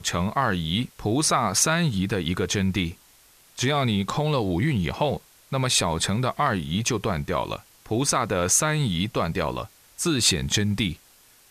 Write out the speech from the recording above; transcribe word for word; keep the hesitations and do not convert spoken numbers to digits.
成二仪、菩萨三仪的一个真谛。只要你空了五蕴以后，那么小乘的二仪就断掉了，菩萨的三仪断掉了，自显真谛。